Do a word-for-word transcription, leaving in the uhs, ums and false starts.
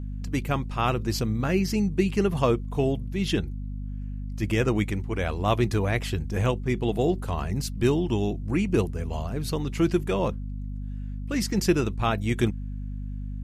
to become part of this amazing beacon of hope called Vision. Together we can put our love into action to help people of all kinds build or rebuild their lives on the truth of God. Please consider the part you can